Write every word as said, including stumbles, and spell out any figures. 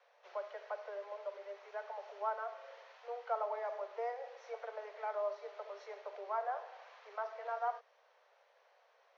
en cualquier parte del mundo. Mi identidad como cubana nunca la voy a perder, siempre me declaro cien por ciento cubana y más que nada